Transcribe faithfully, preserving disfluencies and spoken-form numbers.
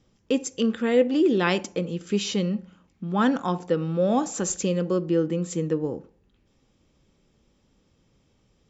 It's incredibly light and efficient, one of the more sustainable buildings in the world.